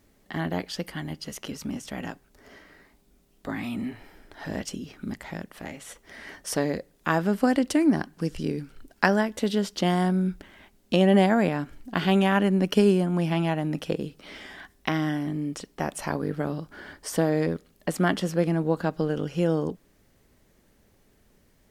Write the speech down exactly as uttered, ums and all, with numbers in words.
And it actually kind of just gives me a straight up brain hurty McHurt face. So I've avoided doing that with you. I like to just jam in an area. I hang out in the key and we hang out in the key. And that's how we roll. So as much as we're going to walk up a little hill,